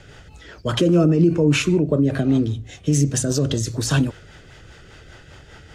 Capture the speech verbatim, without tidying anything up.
Wakenya wamelipa ushuru kwa miaka mingi. Hizi pesa zote zikusanywe